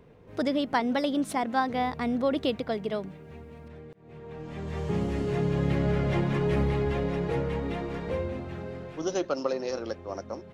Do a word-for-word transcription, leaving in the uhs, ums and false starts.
புதுகை பண்பலையின் சார்பாக அன்போடு கேட்டுக்கொள்கிறோம். புதுகை பண்பலை நேயர்களுக்கு வணக்கம்.